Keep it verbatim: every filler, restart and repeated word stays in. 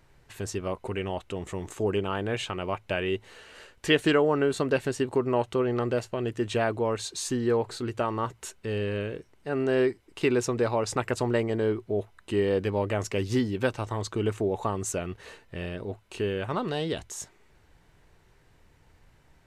Defensiva koordinatorn från fyrtionioers. Han har varit där i tre fyra år nu som defensiv koordinator. Innan dess var han lite Jaguars, Seahawks och lite annat. Eh, en eh, kille som det har snackats om länge nu, och eh, det var ganska givet att han skulle få chansen. Eh, och eh, han hamnade i Jets.